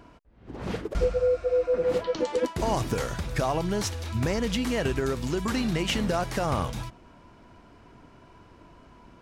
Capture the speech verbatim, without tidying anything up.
Author, columnist, managing editor of Liberty Nation dot com.